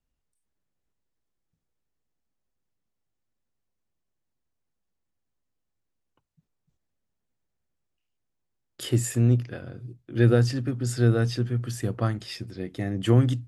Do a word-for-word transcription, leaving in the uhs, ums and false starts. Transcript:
Kesinlikle. Red Hot Chili Peppers, Red Hot Chili Peppers yapan kişi direkt. Yani John git